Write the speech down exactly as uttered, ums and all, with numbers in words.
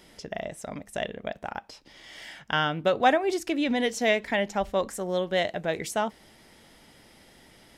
today. So I'm excited about that. Um, but why don't we just give you a minute to kind of tell folks a little bit about yourself?